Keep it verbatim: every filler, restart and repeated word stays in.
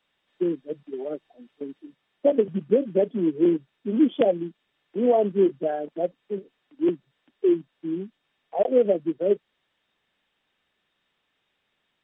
things that there was consensus. So the debate that we had, initially, we wanted uh, that with eighteen. However, the